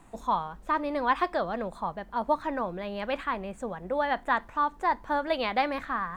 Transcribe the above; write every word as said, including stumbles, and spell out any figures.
ขอทราบนิดนึงว่าถ้าเกิดว่าหนูขอแบบเอาพวกขนมอะไรเงี้ยไปถ่ายในสวนด้วยแบบจัดพร็อพจัดเพิร์ฟอะไรเงี้ยได้ไหมคะ